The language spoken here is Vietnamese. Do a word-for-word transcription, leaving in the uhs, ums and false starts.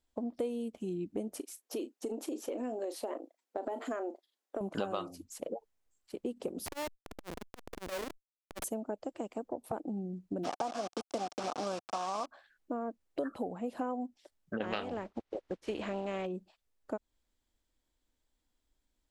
công ty thì bên chị chị chính chị sẽ là người soạn và ban hành, đồng Dạ thời vâng. chị sẽ chị đi kiểm soát đấy xem coi tất cả các bộ phận mình đã ban hành quy trình thì mọi người có uh, tuân thủ hay không. Dạ Đấy vâng. là công việc của chị hàng ngày.